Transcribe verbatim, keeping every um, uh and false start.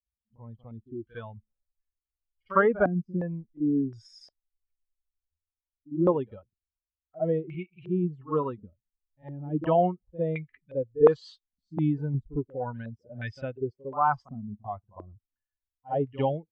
twenty twenty-two film. Trey Benson is really good. I mean, he he's really good. And I don't think that this season's performance, and I said this the last time we talked about him, I don't